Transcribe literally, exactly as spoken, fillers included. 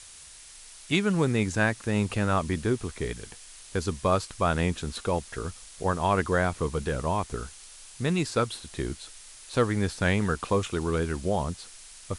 Even when the exact thing cannot be duplicated, as a bust by an ancient sculptor or an autograph of a dead author, many substitutes, serving the same or closely related wants,